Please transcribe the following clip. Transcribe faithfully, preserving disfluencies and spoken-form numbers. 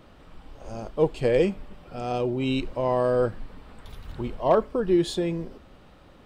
Uh, okay, uh, we are we are producing